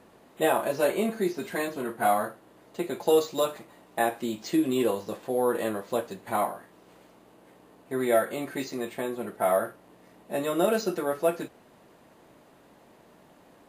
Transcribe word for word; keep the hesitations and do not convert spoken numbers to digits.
Now, as I increase the transmitter power, take a close look at the two needles, the forward and reflected power. Here we are increasing the transmitter power, and you'll notice that the reflected